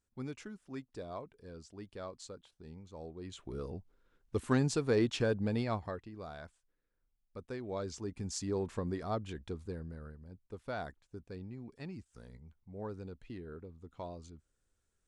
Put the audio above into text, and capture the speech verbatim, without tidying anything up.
When the truth leaked out, as leak out such things always will, the friends of H had many a hearty laugh, but they wisely concealed from the object of their merriment the fact that they knew anything more than appeared of the cause of